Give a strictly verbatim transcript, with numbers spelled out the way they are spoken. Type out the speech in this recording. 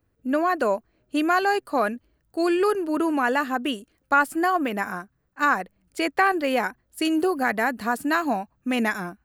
ᱱᱚᱣᱟ ᱫᱚ ᱦᱤᱢᱟᱞᱚᱭ ᱠᱷᱚᱱ ᱠᱩᱱᱼᱞᱩᱱ ᱵᱩᱨᱩ ᱢᱟᱞᱟ ᱦᱟᱹᱵᱤᱡ ᱯᱟᱥᱱᱟᱣ ᱢᱮᱱᱟᱜᱼᱟ ᱟᱨ ᱪᱮᱛᱟᱱ ᱨᱮᱭᱟᱜ ᱥᱤᱱᱫᱷᱩ ᱜᱟᱰᱟ ᱫᱷᱟᱥᱱᱟ ᱦᱚᱸ ᱢᱮᱱᱟᱜᱼᱟ ᱾